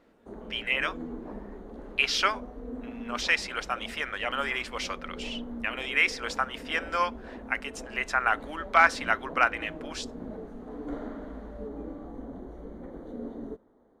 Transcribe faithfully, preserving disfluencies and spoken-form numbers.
dinero, eso no sé si lo están diciendo, ya me lo diréis vosotros. Ya me lo diréis si lo están diciendo, a qué le echan la culpa, si la culpa la tiene Pust.